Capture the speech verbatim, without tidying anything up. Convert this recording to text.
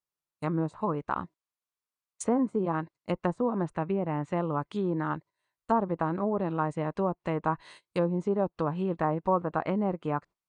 ja myös hoitaa. Sen sijaan, että Suomesta viedään sellua Kiinaan, tarvitaan uudenlaisia tuotteita, joihin sidottua hiiltä ei polteta energiaksi